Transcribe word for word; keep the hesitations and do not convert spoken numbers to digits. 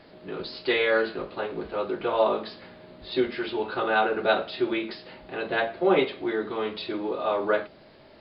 no stairs, no playing with other dogs. Sutures will come out in about two weeks, and at that point we are going to uh, rec